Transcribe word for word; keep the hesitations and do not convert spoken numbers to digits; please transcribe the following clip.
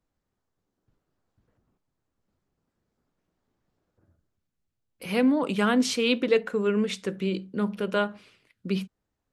Hem o yani şeyi bile kıvırmıştı bir noktada.